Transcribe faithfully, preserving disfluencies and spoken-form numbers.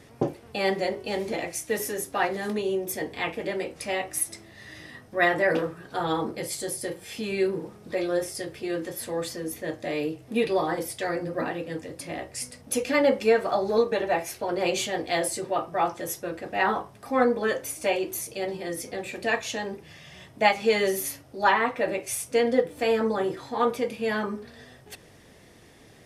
and an index. This is by no means an academic text. Rather, um, it's just a few, they list a few of the sources that they utilized during the writing of the text. To kind of give a little bit of explanation as to what brought this book about, Kornbluth states in his introduction that his lack of extended family haunted him.